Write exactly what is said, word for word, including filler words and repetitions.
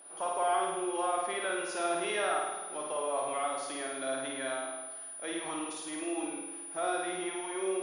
قطعه غافلا ساهيا وطواه عاصيا لاهيا. أيها المسلمون، هذه غيوم